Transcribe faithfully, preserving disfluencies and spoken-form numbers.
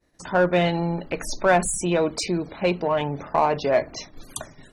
Carbon Express C O two pipeline project.